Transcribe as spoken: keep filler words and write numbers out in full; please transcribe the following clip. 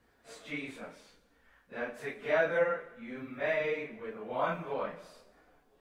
Jesus, that together you may with one voice